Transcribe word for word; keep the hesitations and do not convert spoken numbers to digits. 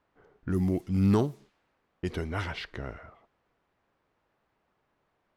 Le mot « non » est un arrache-cœur.